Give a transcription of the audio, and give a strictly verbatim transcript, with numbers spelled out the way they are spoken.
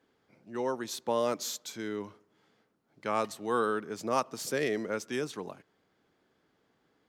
Your response to God's word is not the same as the Israelites.